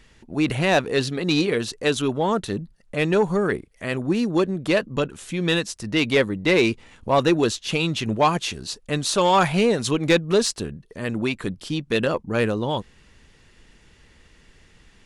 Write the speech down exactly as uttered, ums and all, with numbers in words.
We'd have as many years as we wanted and no hurry, and we wouldn't get but a few minutes to dig every day while they was changing watches, and so our hands wouldn't get blistered, and we could keep it up right along.